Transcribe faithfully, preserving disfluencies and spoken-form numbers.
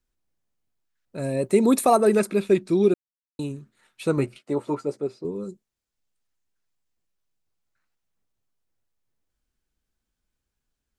É, tem muito falado ali nas prefeituras, em- justamente, tem o fluxo das pessoas.